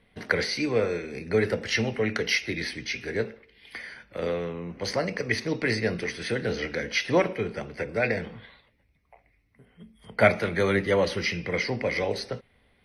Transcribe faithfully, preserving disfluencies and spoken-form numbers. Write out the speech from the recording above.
Красиво. И говорит, а почему только четыре свечи горят? Посланник объяснил президенту, что сегодня зажигают четвертую там, и так далее. Картер говорит, я вас очень прошу, пожалуйста,